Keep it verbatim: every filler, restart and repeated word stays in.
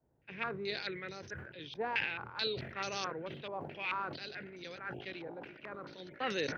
هذه المناطق جاء القرار والتوقعات الأمنية والعسكرية التي كانت تنتظر